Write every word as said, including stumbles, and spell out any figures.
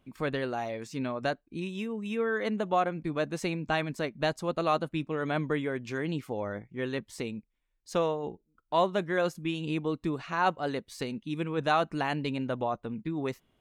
for their lives, you know, that you you're in the bottom too, but at the same time it's like that's what a lot of people remember your journey for, your lip sync. So all the girls being able to have a lip sync even without landing in the bottom two with